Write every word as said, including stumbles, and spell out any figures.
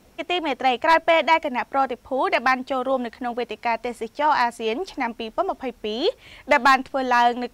ទីមេត្រីក្រោយពេលដែលគណៈប្រតិភូដែលបានចូលរួមនៅក្នុងវេទិកាទេសចរអាស៊ានឆ្នាំ ពីរពាន់ម្ភៃពីរ ដែលបានធ្វើឡើង